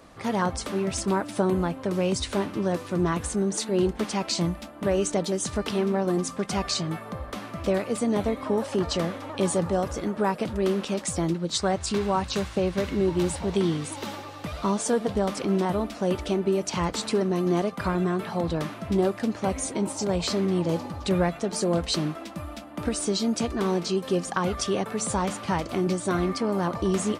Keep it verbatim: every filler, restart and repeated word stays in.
Cutouts for your smartphone like the raised front lip for maximum screen protection, raised edges for camera lens protection. There is another cool feature, is a built-in bracket ring kickstand which lets you watch your favorite movies with ease. Also, the built-in metal plate can be attached to a magnetic car mount holder, no complex installation needed, direct absorption. Precision technology gives it a precise cut and design to allow easy